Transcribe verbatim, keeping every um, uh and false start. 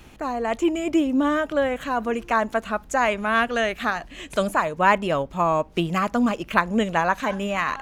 ตายแล้วที่นี่ดีมากเลยค่ะบริการประทับใจมากเลยค่ะสงสัยว่าเดี๋ยวพอปีหน้าต้องมาอีกครั้งหนึ่งแล้วล่ะค่ะเนี่ย